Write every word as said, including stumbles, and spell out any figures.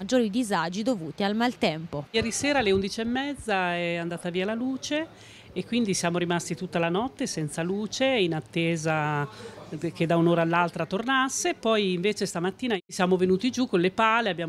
maggiori disagi dovuti al maltempo. Ieri sera alle undici e mezza è andata via la luce e quindi siamo rimasti tutta la notte senza luce in attesa che da un'ora all'altra tornasse. Poi invece stamattina siamo venuti giù con le pale, abbiamo